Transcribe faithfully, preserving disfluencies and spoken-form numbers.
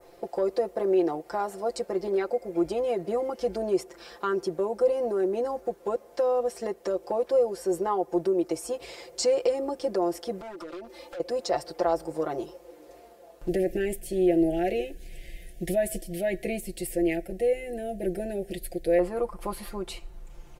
който е преминал. Казва, че преди няколко години е бил македонист, антибългарин, но е минал по път, след който е осъзнал по думите си, че е македонски българин. Ето и част от разговора ни. деветнайсети януари, двайсет и два и трийсет часа някъде на брега на Охридското езеро. Какво се случи?